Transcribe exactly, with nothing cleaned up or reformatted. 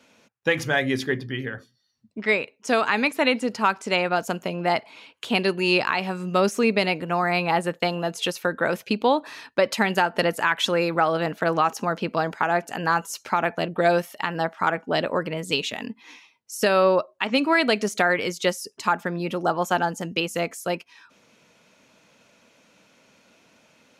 Thanks, Maggie. It's great to be here. Great. So I'm excited to talk today about something that, candidly, I have mostly been ignoring as a thing that's just for growth people, but turns out that it's actually relevant for lots more people in product, and that's product-led growth and their product-led organization. So I think where I'd like to start is just, Todd, from you to level set on some basics. Like,